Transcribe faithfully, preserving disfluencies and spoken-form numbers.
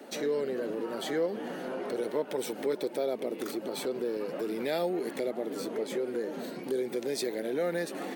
Y la coordinación, pero después por supuesto está la participación de, del I N A U, está la participación de, de la Intendencia de Canelones.